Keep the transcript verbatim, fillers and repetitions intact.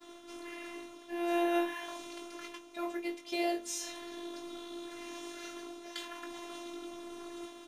Uh, don't forget the kids.